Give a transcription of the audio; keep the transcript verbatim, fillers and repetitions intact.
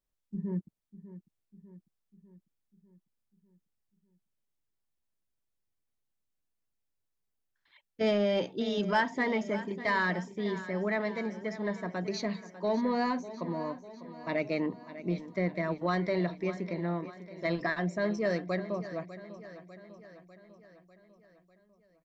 Ujú, ujú, ujú, ujú, ujú, ujú, ujú. Eh, y vas a necesitar, sí, seguramente necesites unas zapatillas cómodas, como para que, viste, te aguanten los pies y que no, del cansancio del cuerpo, si vas